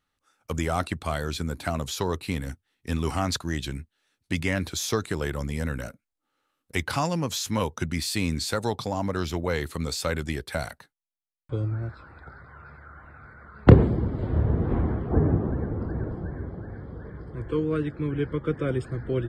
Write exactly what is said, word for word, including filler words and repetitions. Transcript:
of the occupiers in the town of Sorokina in Luhansk region began to circulate on the internet. A column of smoke could be seen several kilometers away from the site of the attack. А то, Владик, мы покатались на поле.